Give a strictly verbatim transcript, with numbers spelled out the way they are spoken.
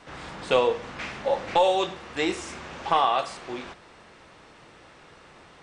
So all these parts we